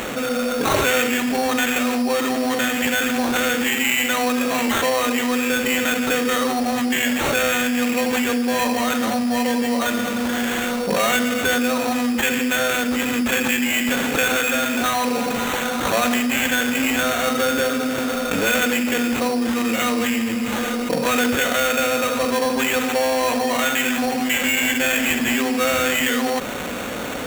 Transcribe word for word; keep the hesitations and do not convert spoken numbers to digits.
السابقون الأولون من المهاجرين والأنصار والذين اتبعوهم بإحسان رضي الله عنهم ورضوا عنه وأعد لهم جنات تجري تحتها الأنهار خالدين فيها أبدا ذلك الفوز العظيم. وقال تعالى لقد رضي الله عن المؤمنين إذ يبايعون